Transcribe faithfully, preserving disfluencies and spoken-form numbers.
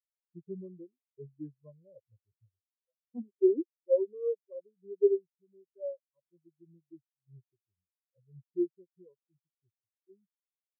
শিশু মন্ডল, এসবিএস বাংলা, আপনাকে স্বাগত। কিন্তু করোনাকারী মেয়েদের এই সময়টা আপনাদের জন্য বেশ গুরুত্বপূর্ণ এবং সেই সাথে অত্যন্ত এই